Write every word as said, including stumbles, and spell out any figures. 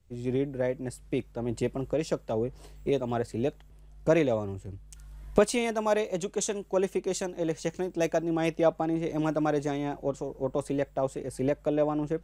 Read, right ને speak તમે જે પણ કરી શકતા હોય એ તમારે સિલેક્ટ કરી લેવાનું છે। પછી અહીંયા તમારે એજ્યુકેશન ક્વોલિફિકેશન એટલે શૈક્ષણિક લાયકાતની માહિતી આપવાની છે। એમાં તમારે જે અહીંયા ઓટો સિલેક્ટ આવશે એ સિલેક્ટ કરી લેવાનું છે।